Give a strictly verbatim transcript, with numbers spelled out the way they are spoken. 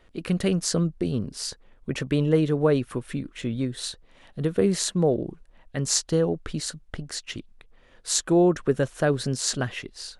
It contains some beans, which have been laid away for future use, and a very small and stale piece of pig's cheek, scored with a thousand slashes.